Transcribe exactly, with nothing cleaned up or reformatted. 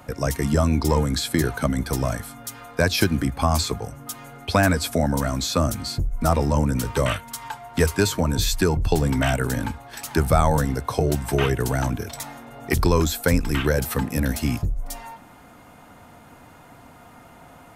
it like a young glowing sphere coming to life. That shouldn't be possible. Planets form around suns, not alone in the dark. Yet this one is still pulling matter in, devouring the cold void around it. It glows faintly red from inner heat,